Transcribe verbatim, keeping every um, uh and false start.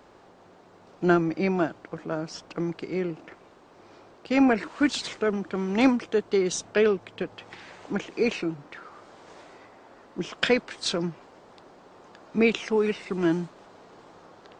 nam imat ulas tam kiil. Kimal huislam tam nimte tees qilktet mal ilund. Mal qiptsum mil huilman